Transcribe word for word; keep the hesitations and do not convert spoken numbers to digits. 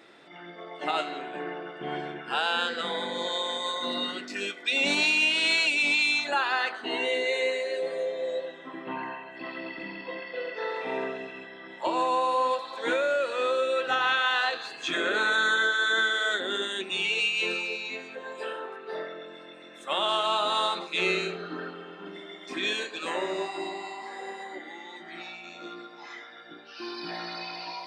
Hallelujah. I long to be like Him. All through life's journey, from here to glory.